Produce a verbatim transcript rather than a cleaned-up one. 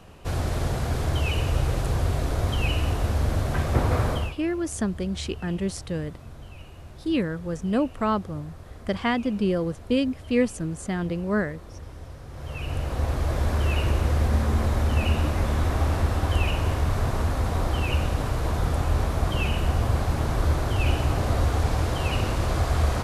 Here was something she understood. Here was no problem that had to deal with big, fearsome-sounding words.